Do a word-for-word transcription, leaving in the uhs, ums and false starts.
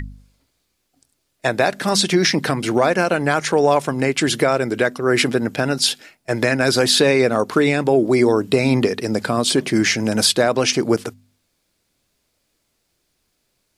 And that Constitution comes right out of natural law from nature's God in the Declaration of Independence. And then, as I say in our preamble, we ordained it in the Constitution and established it with the